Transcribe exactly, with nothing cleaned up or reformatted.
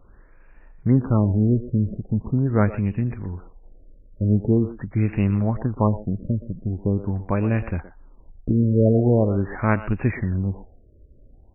Meantime, he listened to continue writing at intervals, and engaged to give him what advice and comfort he was able by letter, being well aware of his hard position in this